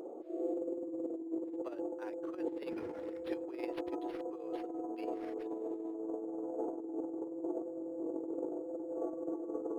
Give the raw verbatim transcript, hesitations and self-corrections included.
but I could think of only two ways to dispose of the beast.